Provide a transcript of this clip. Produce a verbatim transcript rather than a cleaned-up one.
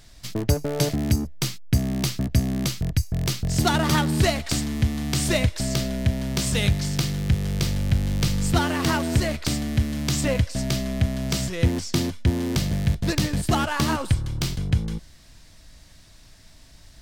Slaughterhouse six, six, six. Slaughterhouse six, six, six. The new Slaughterhouse.